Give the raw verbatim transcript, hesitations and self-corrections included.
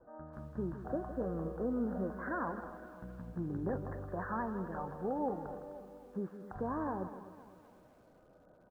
He's sitting in his house. He looks behind a wall. He's scared.